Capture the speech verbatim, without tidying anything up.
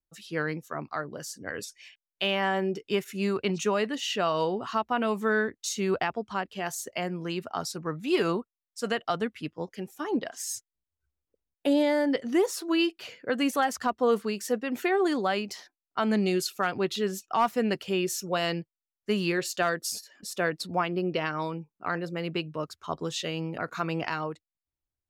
hearing from our listeners. And if you enjoy the show, hop on over to Apple Podcasts and leave us a review so that other people can find us. And this week, or these last couple of weeks, have been fairly light on the news front, which is often the case when the year starts starts winding down, aren't as many big books publishing or coming out.